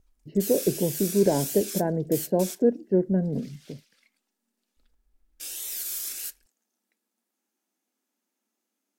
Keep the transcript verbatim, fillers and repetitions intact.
e configurate tramite software giornalmente.